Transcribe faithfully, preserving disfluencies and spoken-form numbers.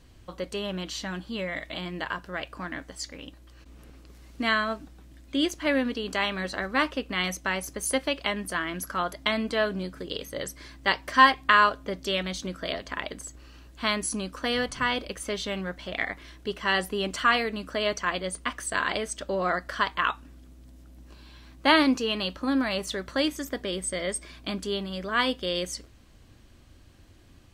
of the damage shown here in the upper right corner of the screen. Now, these pyrimidine dimers are recognized by specific enzymes called endonucleases that cut out the damaged nucleotides. Hence, nucleotide excision repair, because the entire nucleotide is excised or cut out. Then D N A polymerase replaces the bases, and D N A ligase